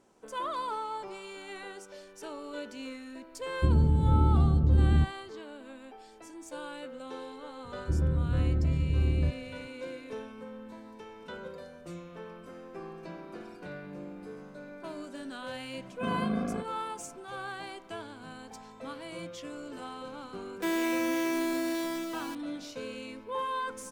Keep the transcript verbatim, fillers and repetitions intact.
Of years, so adieu to all pleasure, since I've lost my dear. Oh, then I dreamt last night that my true love